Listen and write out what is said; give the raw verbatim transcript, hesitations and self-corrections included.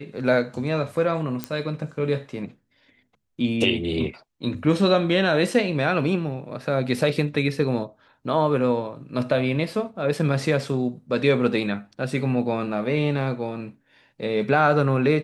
La comida de afuera uno no sabe cuántas calorías tiene. Y Sí, in- incluso también a veces, y me da lo mismo, o sea, que si hay gente que dice como, no, pero no está bien eso, a veces me hacía su batido de proteína, así como con avena, con eh, plátano, leche.